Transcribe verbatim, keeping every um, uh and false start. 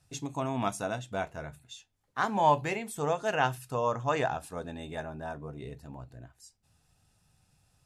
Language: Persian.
میکنه اون مسئلهش برطرف بشه. اما بریم سراغ رفتارهای افراد نگران درباره اعتماد به نفس.